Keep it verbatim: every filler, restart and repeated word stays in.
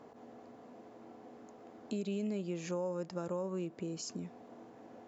ирина ежова дворовые песни